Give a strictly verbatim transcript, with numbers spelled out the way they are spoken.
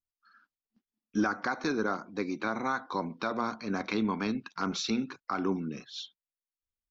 La càtedra de guitarra comptava en aquell moment amb cinc alumnes.